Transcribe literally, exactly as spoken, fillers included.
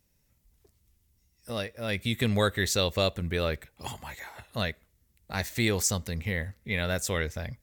like like you can work yourself up and be like, oh my God, like I feel something here, you know, that sort of thing.